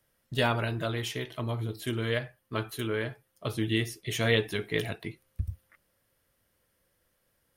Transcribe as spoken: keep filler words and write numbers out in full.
Gyám rendelését a magzat szülője, nagyszülője, az ügyész és a jegyző kérheti.